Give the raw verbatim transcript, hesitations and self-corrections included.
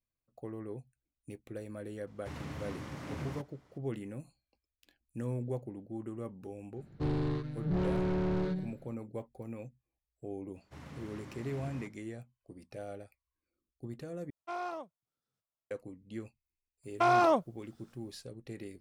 Kololo ne pulayimale ya Batteville. Okuva ku kkubo lino n'ogwa ku luguudo lwa Bombo odda ku mukono gwa kkono olwo oyolekere Wandegeya ku bitaala. Ku bitaala ku ddyo era ekkubo likutuusa butereevu